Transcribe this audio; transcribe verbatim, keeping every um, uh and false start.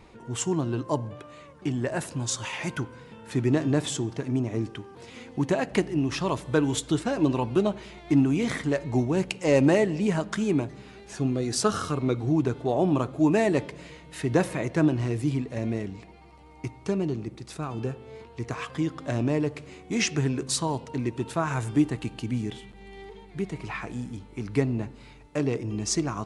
وصولا للأب اللي أفنى صحته في بناء نفسه وتأمين عيلته، وتأكد إنه شرف بل واصطفاء من ربنا إنه يخلق جواك آمال ليها قيمة، ثم يسخر مجهودك وعمرك ومالك في دفع تمن هذه الآمال. التمن اللي بتدفعه ده لتحقيق آمالك يشبه الأقساط اللي بتدفعها في بيتك الكبير، بيتك الحقيقي الجنة. ألا إن سلعة